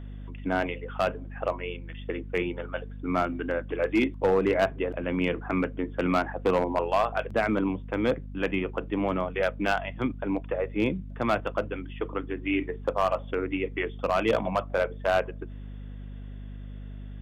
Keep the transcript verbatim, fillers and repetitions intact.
امتناني لخادم الحرمين الشريفين الملك سلمان بن عبد العزيز وولي عهده الأمير محمد بن سلمان حفظهم الله على الدعم المستمر الذي يقدمونه لأبنائهم المبتعثين، كما تقدم بالشكر الجزيل للسفارة السعودية في أستراليا ممثلة بسعادة